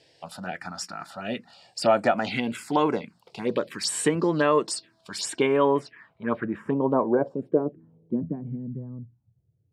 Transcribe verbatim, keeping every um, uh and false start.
for that kind of stuff, right? So I've got my hand floating, okay? But for single notes, for scales, you know, for these single note riffs and stuff, get that hand down,